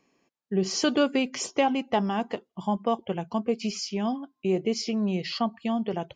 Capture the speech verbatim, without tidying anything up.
Le Sudovik Sterlitamak remporte la compétition et est désigné champion de la troisième